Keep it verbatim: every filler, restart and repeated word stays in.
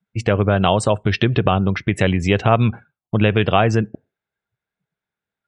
sich darüber hinaus auf bestimmte Behandlungen spezialisiert haben und Level drei sind